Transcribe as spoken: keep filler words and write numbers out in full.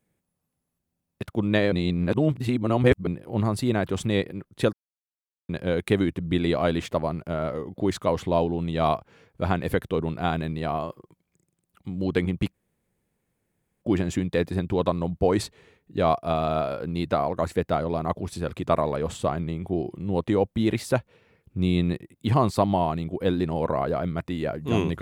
Et kun ne, niin onhan siinä, että jos ne sieltä kevyt Billie Eilish-tavan äh, kuiskauslaulun ja vähän efektoidun äänen ja muutenkin pikkuisen synteettisen tuotannon pois, ja äh, niitä alkaisi vetää jollain akustisella kitaralla jossain niin kuin nuotiopiirissä, niin ihan samaa niin kuin Ellinoraa ja en mä tiedä, Jannika